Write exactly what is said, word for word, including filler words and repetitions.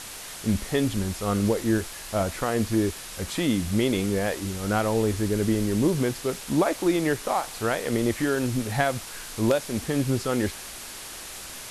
impingements on what you're uh, trying to achieve, meaning that, you know, not only is it going to be in your movements, but likely in your thoughts, right? I mean, if you have less impingements on your